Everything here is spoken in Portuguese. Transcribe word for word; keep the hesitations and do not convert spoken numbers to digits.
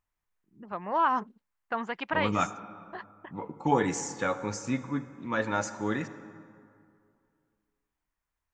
Vamos lá. Estamos aqui para Vamos isso. lá. Cores, já consigo imaginar as cores.